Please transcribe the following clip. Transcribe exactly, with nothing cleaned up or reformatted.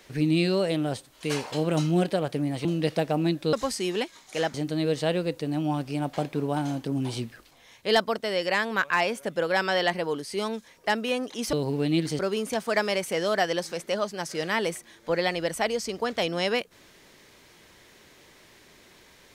Definido en las de obras muertas, la terminación de un destacamento. ¿Es posible que el sesenta aniversario que tenemos aquí en la parte urbana de nuestro municipio? El aporte de Granma a este programa de la Revolución también hizo que la provincia fuera merecedora de los festejos nacionales por el aniversario cincuenta y nueve